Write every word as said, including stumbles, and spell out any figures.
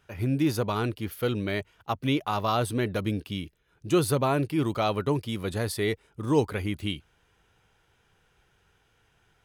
ہندی زبان کی فلم میں اپنی آواز میں ڈبنگ کی جو زبان کی رکاوٹوں کی وجہ سے روک رہی تھی۔